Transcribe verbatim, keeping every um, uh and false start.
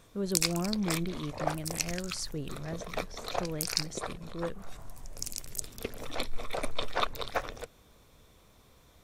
It was a warm, windy evening, and the air was sweet and resinous, the lake misty and blue.